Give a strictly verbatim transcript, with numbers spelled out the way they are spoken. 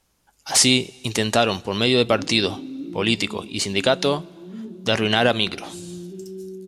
Así, intentaron por medio de partidos políticos y sindicatos de arruinar a Micro.